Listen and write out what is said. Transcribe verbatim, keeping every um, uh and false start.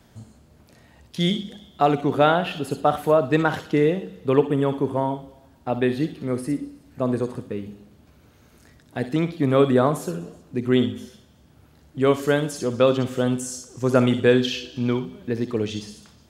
qui a le courage de se parfois démarquer de l'opinion courante en Belgique, mais aussi dans des autres pays? I think you know the answer, the Greens. Your friends, your Belgian friends, vos amis belges, nous, les écologistes.